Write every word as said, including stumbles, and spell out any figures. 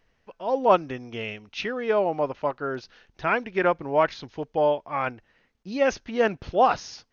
a London game. Cheerio, motherfuckers. Time to get up and watch some football on E S P N Plus.